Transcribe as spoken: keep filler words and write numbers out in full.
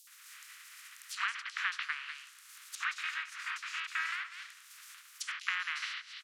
West Country. Would you like to say Pedro? Spanish.